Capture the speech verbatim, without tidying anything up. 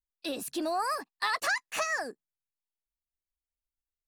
エスキモンアタック。